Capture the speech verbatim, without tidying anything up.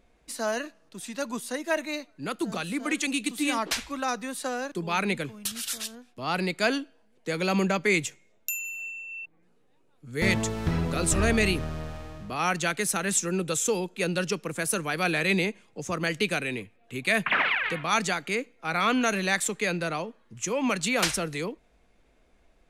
Sir तुसी तो गुस्सा ही कर गए ना। तू गल ही बड़ी चंगी कीती है। अठ को ला दियो सर। तू बाहर निकल, बाहर निकल ते अगला मुंडा भेज। वेट, गल सुनो मेरी। बाहर जाके सारे स्टूडेंट नूं दसो कि अंदर जो प्रोफेसर वाइवा ले रहे ने वो फॉर्मेलिटी कर रहे ने, ठीक है? ते बाहर जाके आराम नाल रिलैक्स होके अंदर आओ, जो मर्जी आंसर दियो।